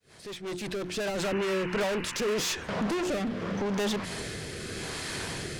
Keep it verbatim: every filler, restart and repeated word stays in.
Te śmieci to przeraża mnie prąd, czyż? Dużo uderzy.